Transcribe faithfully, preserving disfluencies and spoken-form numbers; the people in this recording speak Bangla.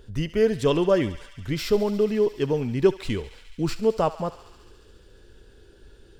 দ্বীপের জলবায়ু গ্রীষ্মমণ্ডলীয় এবং নিরক্ষীয়, উষ্ণ তাপমাত্রার